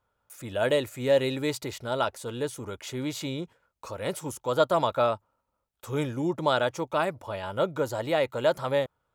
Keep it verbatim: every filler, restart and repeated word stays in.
Philadelphia railway स्टेशनालागसल्ल्या सुरक्षेविशीं खरेंच हुस्को जाता म्हाका. थंय लुटमाराच्यो कांय भयानक गजाली आयकल्यात हांवें.